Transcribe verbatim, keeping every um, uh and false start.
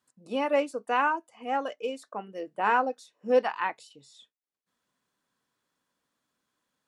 Gjin resultaat helle is, komme der daliks hurde aksjes.